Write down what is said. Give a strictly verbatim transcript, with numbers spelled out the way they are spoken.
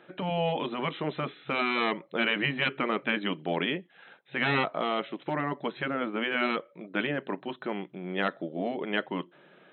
Ето завършвам с а, ревизията на тези отбори. Сега а, ще отворя едно класиране, за да видя дали не пропускам някого, някой от